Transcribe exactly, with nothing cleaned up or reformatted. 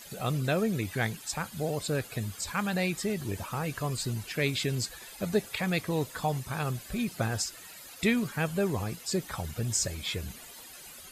unknowingly drank tap water contaminated with high concentrations of the chemical compound P FAS do have the right to compensation.